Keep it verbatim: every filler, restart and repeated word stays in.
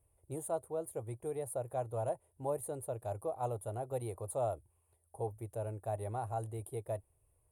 New south Wales र Victoria सरकारद्वारा Morrison सरकारको आलोचना गरिएको छ। खोप वितरण कार्यमा हाल देखिएका